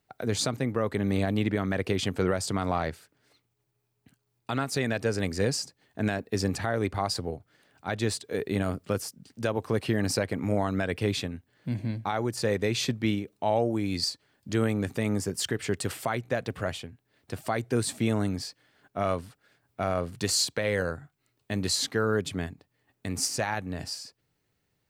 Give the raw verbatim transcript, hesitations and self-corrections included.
there's something broken in me. I need to be on medication for the rest of my life. I'm not saying that doesn't exist, and that is entirely possible. I just, uh, you know, let's double click here in a second more on medication. Mm-hmm. I would say they should be always doing the things that Scripture to fight that depression, to fight those feelings of of despair and discouragement and sadness